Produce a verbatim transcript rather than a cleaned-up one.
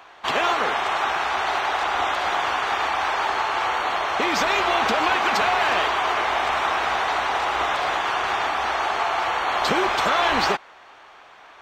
Counter. He's able to make the tag. Two times the